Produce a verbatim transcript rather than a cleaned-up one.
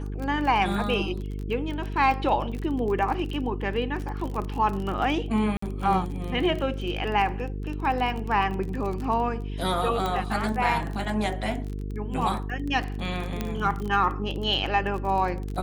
nó làm nó bị Ờ. giống như nó pha trộn với cái mùi đó thì cái mùi cà ri nó sẽ không còn thuần nữa ấy. Ừ, ừ, Ờ, thế ừ. nên tôi chỉ làm cái cái khoai lang vàng bình thường thôi, Ờ, chôn ờ, là khoai nó lang ra. vàng, khoai lang Nhật đấy, Đúng đúng rồi, không? nó nhật Ừ, ừ, ngọt ngọt nhẹ nhẹ là được rồi.